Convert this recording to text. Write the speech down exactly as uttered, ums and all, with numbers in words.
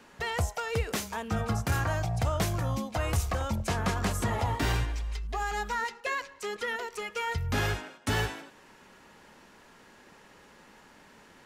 best for you. I know it's not a total waste of time. I said, what have I got to do to get